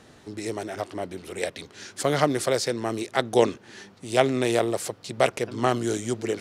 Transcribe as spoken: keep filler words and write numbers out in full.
bi imaani alhaqnaa bihim zurriyaatihim fa nga xam ne fa la seen maam yi àggoon yal na yàlla fab ci barkeb maam yooyu yóbbu leen